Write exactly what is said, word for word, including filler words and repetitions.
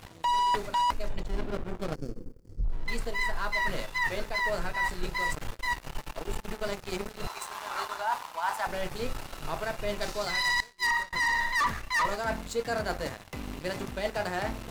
Video बना के अपने चैनल पर अपलोड कर रहे हो। इस तरीके से आप अपने पैन कार्ड को आधार कार्ड से लिंक कर सकते हैं और उस वीडियो को लाइक किए होगा, वहाँ से आप डायरेक्टली अपना पैन कार्ड को आधार कार्ड से लिंक कर सकते हैं। और अगर आप चेक करना चाहते हैं मेरा जो पैन कार्ड है